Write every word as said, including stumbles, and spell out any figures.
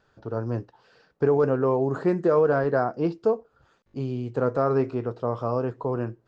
naturalmente. Pero bueno, lo urgente ahora era esto y tratar de que los trabajadores cobren